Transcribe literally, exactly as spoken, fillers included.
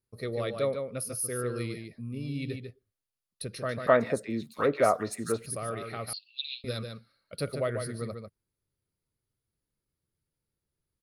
okay, well, I don't necessarily need to try and, try and hit these breakout receivers because I already have them. I took a wide receiver in the